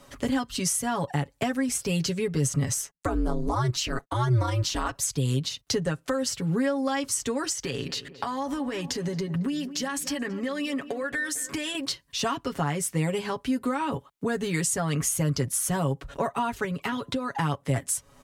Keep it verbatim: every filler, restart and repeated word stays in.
that helps you sell at every stage of your business. From the launch your online shop stage to the first real-life store stage, all the way to the did we just hit a million orders stage, Shopify's there to help you grow. Whether you're selling scented soap or offering outdoor outfits,